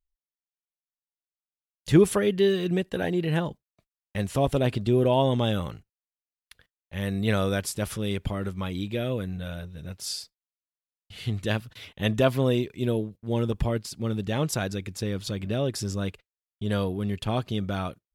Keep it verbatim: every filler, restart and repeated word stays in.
Too afraid to admit that I needed help and thought that I could do it all on my own. And, you know, that's definitely a part of my ego, and uh, that's def- and definitely, you know, one of the parts, one of the downsides I could say of psychedelics is like, you know, when you're talking about